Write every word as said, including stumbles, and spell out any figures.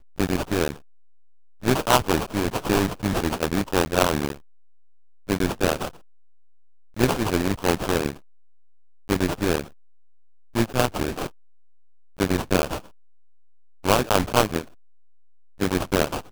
It is good. This offers to exchange pieces of equal value. It is bad. This is an equal trade. It is good. We practice. It is best. Right on target. It is best.